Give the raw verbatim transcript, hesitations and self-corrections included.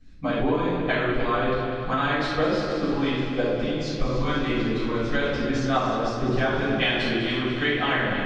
"My boy," I replied, "when I expressed the belief that these affluent natives were a threat to his cause, the captain answered me with great irony.